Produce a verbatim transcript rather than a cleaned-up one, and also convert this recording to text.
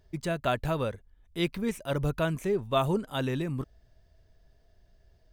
च्या काठावर एकवीस अर्भकांचे वाहून आलेले मृ